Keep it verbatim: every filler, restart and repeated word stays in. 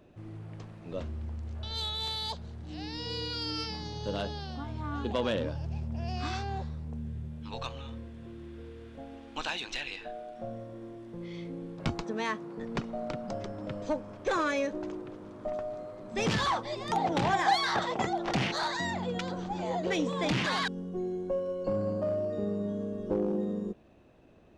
唔該。太太，呢包咩嚟㗎？唔好咁啦，我帶羊仔嚟啊！做咩啊？仆街啊！死我！我啦！未死！